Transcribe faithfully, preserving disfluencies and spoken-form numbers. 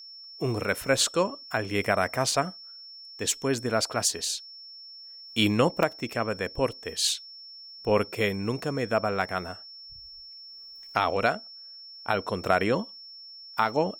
un refresco al llegar a casa después de las clases. Y no practicaba deportes, porque nunca me daba la gana. Ahora, al contrario, hago